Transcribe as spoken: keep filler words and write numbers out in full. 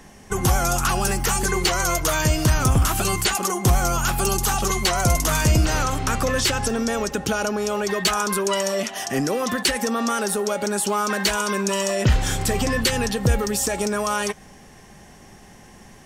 The world, I wanna conquer the world right now. I feel on top of the world, I feel on top of the world right now. I call the shots and the man with the plot and we only go bombs away. Ain't no one protecting my mind as a weapon, that's why I'ma dominate. Taking advantage of every second, now I ain't